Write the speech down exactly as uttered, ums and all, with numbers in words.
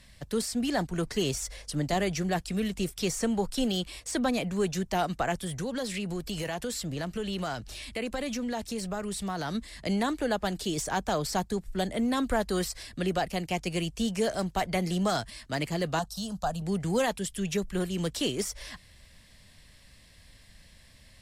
sembilan puluh kes. Sementara jumlah kumulatif kes sembuh kini sebanyak dua juta empat ratus dua belas ribu tiga ratus sembilan puluh lima. Daripada jumlah kes baru semalam, enam puluh lapan kes atau satu perpuluhan enam peratus melibatkan kategori tiga, empat dan lima, manakala baki empat ribu dua ratus tujuh puluh lima kes